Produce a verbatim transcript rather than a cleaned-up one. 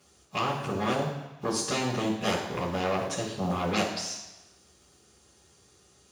After a while, we'll stand thee back while thou art taking thy wraps.